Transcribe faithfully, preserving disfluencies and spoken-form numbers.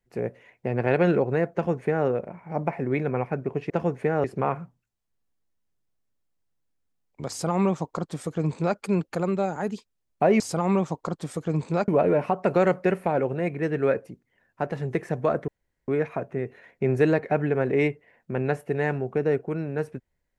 يعني غالبا الاغنيه بتاخد فيها حبه حلوين لما الواحد بيخش تاخد فيها يسمعها. بس انا عمري ما فكرت في فكره، انت متاكد ان الكلام ده عادي؟ ايوه. بس انا عمري ما فكرت في فكره، انت متاكد؟ ايوه حتى جرب ترفع الاغنيه الجديده دلوقتي، حتى عشان تكسب وقت ويلحق ت- ينزل لك قبل ما الايه، ما الناس تنام وكده، يكون الناس